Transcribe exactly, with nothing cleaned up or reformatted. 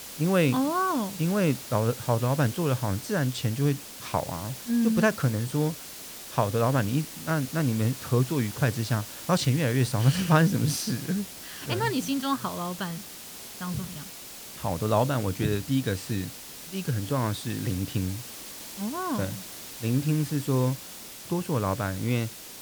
因为、哦、因为老的好的老板做得好，自然钱就会好啊、嗯、就不太可能说好的老板你那那你们合作愉快之下，然后钱越来越少，那是发生什么事？哎，那你心中好老板长怎么样？好的老板，我觉得第一个是第一个很重要的是聆听。哦，对，聆听是说多数的老板，因为